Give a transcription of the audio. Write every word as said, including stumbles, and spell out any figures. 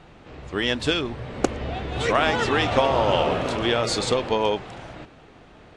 Three and two. Strike three called. Tuiasosopo